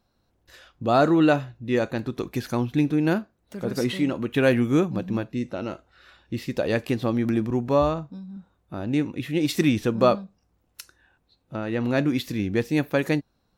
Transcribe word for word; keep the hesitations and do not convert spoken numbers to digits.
barulah dia akan tutup kes kaunseling tu, Ina. Katakan isteri nak bercerai juga, mm-hmm. mati-mati tak nak, isteri tak yakin suami boleh berubah. Mm-hmm. Ha, ni isunya isteri sebab mm-hmm. uh, yang mengadu isteri. Biasanya failkan